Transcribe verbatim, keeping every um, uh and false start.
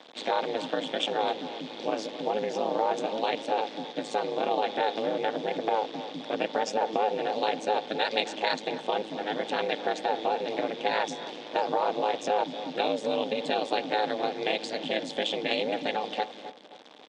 Scott in his first fishing rod was one of these little rods that lights up. It's something little like that that we would never think about. But they press that button and it lights up, and that makes casting fun for them. Every time they press that button and go to cast, that rod lights up. Those little details like that are what makes a kid's fishing day, even if they don't catch.